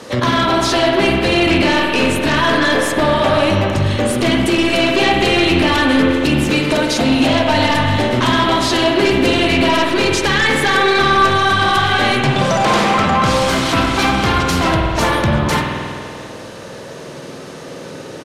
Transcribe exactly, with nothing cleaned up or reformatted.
A o trzech берегах и странах спой, спят деревья великаны и цветочные поля. О волшебных берегах мечтай со мной.